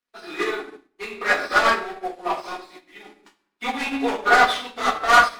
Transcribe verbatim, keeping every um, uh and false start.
brasileiro, empresário ou população civil, que o encontrasse, o tratasse